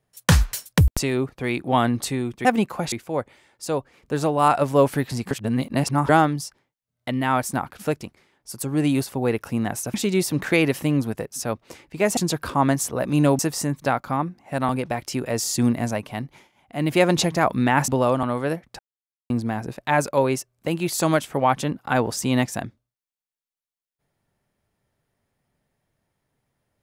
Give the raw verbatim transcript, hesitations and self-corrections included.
Two, three, one, two, three. Have any questions before? So there's a lot of low frequency in the not drums, and now it's not conflicting. So it's a really useful way to clean that stuff. Actually do some creative things with it. So if you guys have questions or comments, let me know. massive synth dot com, and I'll get back to you as soon as I can. And if you haven't checked out Massive below and on over there, things Massive. As always, thank you so much for watching. I will see you next time.